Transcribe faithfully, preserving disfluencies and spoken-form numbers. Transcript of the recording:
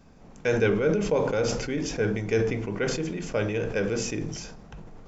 And the weather forecast tweets have been getting progressively funnier ever since.